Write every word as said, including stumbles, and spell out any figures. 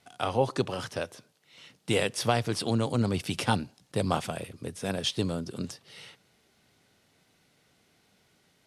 hochgebracht hat, der zweifelsohne unheimlich viel kann, der Maffay mit seiner Stimme und, und